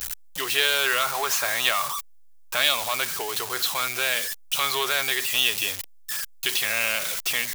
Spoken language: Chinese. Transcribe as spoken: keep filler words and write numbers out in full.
有些人还会散养，散养的话，那狗就会穿在穿梭在那个田野间，就挺让挺